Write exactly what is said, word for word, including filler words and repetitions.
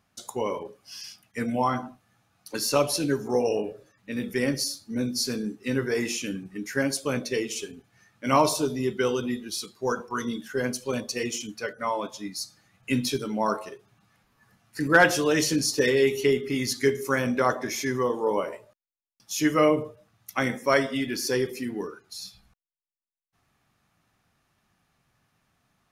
quo and want a substantive role in advancements in innovation in transplantation, and also the ability to support bringing transplantation technologies into the market. Congratulations to A A K P's good friend, Doctor Shuvo Roy. Shuvo, I invite you to say a few words.